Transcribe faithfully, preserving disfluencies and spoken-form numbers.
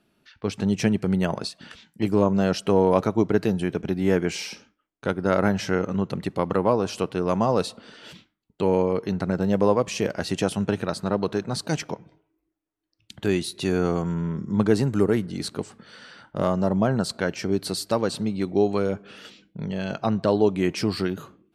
Потому что ничего не поменялось. И главное, что а какую претензию ты предъявишь, когда раньше, ну там типа обрывалось что-то и ломалось, то интернета не было вообще, а сейчас он прекрасно работает на скачку. То есть э, магазин Blu-ray дисков э, нормально скачивается, сто восемь гиговая э, антология чужих,